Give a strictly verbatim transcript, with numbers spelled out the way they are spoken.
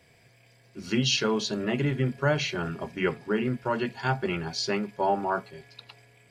This shows a negative impression of the upgrading project happening at Saint Paul Market.